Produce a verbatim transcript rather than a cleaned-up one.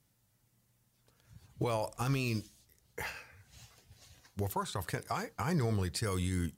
Well, I mean, well, first off, can, I, I normally tell you